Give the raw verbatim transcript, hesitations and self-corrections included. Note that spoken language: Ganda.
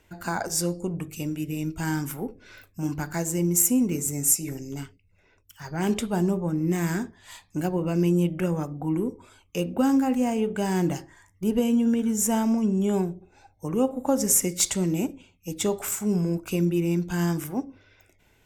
Mpaka z'okudduka embiro empanvu mu mpaka z'emisinde ez'ensi yonna. Abantu bano bonna nga bwe bamenyeddwa waggulu, eggwanga lya Uganda libeenyumirizaamu nnyo olw'okukozesa ekitone eky'okufuumuuka embiro empanvu